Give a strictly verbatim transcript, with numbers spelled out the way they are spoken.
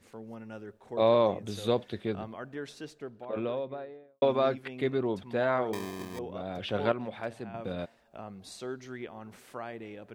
for one another corporately. اه And so بالظبط كده. um, our dear sister اللي هو Barbara بقى ايه هو بقى leaving كبر وبتاع tomorrow to go up وبقى to شغال Colton to محاسب have um, surgery on Friday up